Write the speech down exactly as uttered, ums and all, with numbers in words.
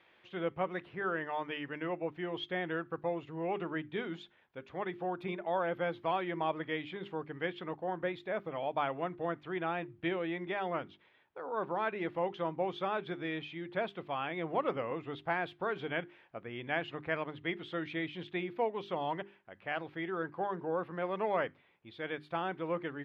To the public hearing on the Renewable Fuel Standard proposed rule to reduce the twenty fourteen R F S volume obligations for conventional corn-based ethanol by one point three nine billion gallons. There were a variety of folks on both sides of the issue testifying, and one of those was past president of the National Cattlemen's Beef Association, Steve Fogelsong, a cattle feeder and corn grower from Illinois. He said it's time to look at